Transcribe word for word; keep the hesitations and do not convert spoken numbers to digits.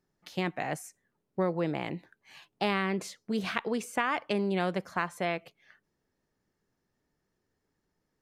campus were women. And we ha- we sat in, you know, the classic